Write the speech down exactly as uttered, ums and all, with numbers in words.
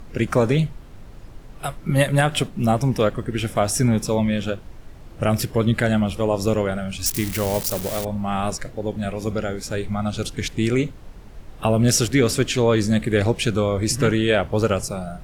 príklady? A mňa, mňa čo na tomto ako kebyže fascinuje celom je, že v rámci podnikania máš veľa vzorov, ja neviem, že Steve Jobs alebo Elon Musk a podobne, rozoberajú sa ich manažerské štýly, ale mne sa vždy osvedčilo ísť niekedy aj hlbšie do histórie a pozerať sa